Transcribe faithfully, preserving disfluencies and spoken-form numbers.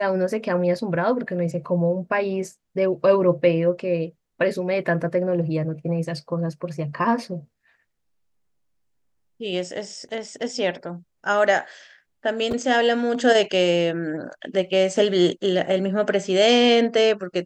sea, uno se queda muy asombrado porque uno dice como un país de, europeo que presume de tanta tecnología no tiene esas cosas por si acaso. Sí, es, es, es, es cierto. Ahora, también se habla mucho de que, mm, de que es el, el el mismo presidente, porque